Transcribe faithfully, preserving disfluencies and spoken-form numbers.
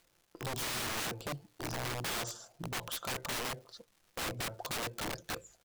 The hierarchy is a member of Boxcar Collects, a webcomic collective.